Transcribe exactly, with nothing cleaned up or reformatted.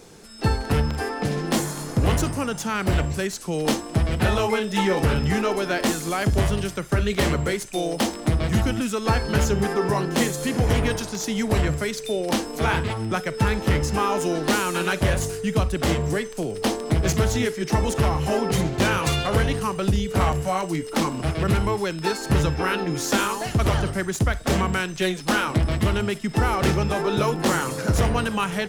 Once upon a time in a place called L O N D O, and you know where that is. Life wasn't just a friendly game of baseball. You could lose a life messing with the wrong kids. People eager just to see you when your face falls flat like a pancake, smiles all round. And I guess you got to be grateful, especially if your troubles can't hold you down. I really can't believe how far we've come. Remember when this was a brand new sound? I got to pay respect to my man James Brown. Gonna make you proud even though below ground. Someone in my head